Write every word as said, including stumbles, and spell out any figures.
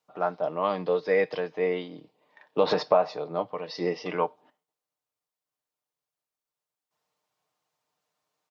planta, ¿no? En dos D, tres D y los espacios, ¿no? Por así decirlo.